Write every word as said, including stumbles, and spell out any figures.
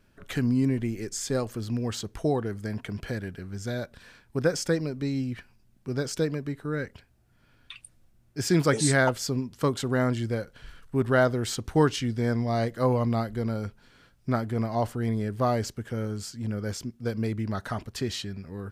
community itself is more supportive than competitive. Is that, would that statement be, would that statement be correct? It seems like you have some folks around you that would rather support you than like, oh, I'm not gonna, not gonna offer any advice because, you know, that's, that may be my competition or